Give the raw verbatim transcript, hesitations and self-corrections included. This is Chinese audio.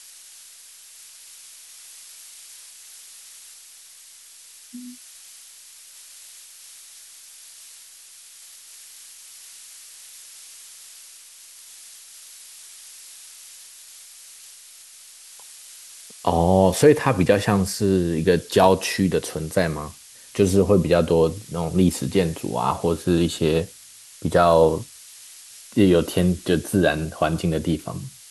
嗯。哦，所以它比较像是一个郊区的存在吗？就是会比较多那种历史建筑啊，或是一些比较有天就自然环境的地方。